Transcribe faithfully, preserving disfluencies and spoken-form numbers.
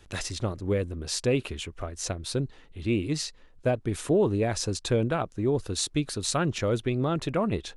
"That is not where the mistake is," replied Samson. "It is that before the ass has turned up, the author speaks of Sancho as being mounted on it."